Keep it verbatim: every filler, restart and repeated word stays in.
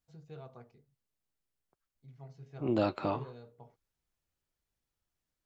se faire attaquer. Ils vont se faire attaquer D'accord. euh, par